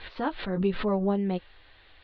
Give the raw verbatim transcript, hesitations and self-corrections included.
suffer before one may